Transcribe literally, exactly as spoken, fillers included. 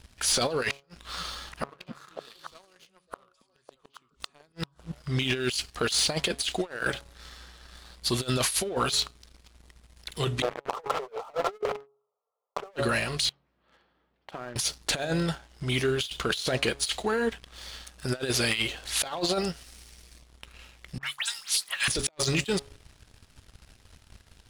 acceleration. Acceleration of Earth is equal to ten meters per second squared. So then the force would be kilograms times ten meters per second squared, and that is a thousand newtons. It's a thousand newtons.